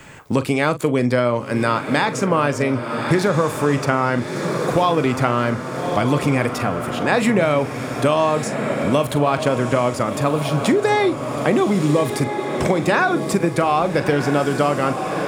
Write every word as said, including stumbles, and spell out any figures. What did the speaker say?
looking out the window and not maximizing his or her free time, quality time, by looking at a television. As you know, dogs love to watch other dogs on television. Do they? I know we love to point out to the dog that there's another dog on